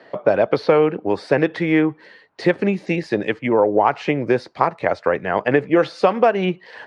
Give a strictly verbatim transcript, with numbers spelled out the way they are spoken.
that episode. We'll send it to you. Tiffany Thiessen, if you are watching this podcast right now, and if you're somebody